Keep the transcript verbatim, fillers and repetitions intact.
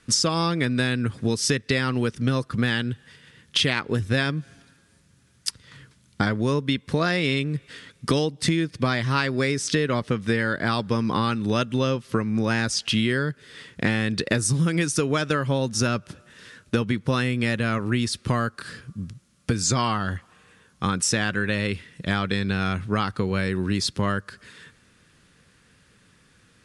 song, and then we'll sit down with Milkmen, chat with them. I will be playing Gold Tooth by High Waisted off of their album On Ludlow from last year. And as long as the weather holds up, they'll be playing at uh, Reese Park Bazaar on Saturday out in uh, Rockaway, Reese Park.